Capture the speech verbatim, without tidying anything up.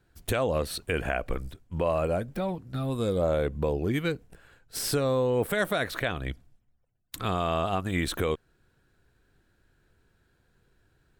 tell us it happened, but I don't know that I believe it. So Fairfax County uh, on the East Coast,